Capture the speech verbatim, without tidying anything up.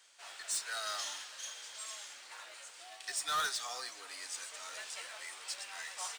It's um, it's not as Hollywoody as I thought it was gonna be, which is nice.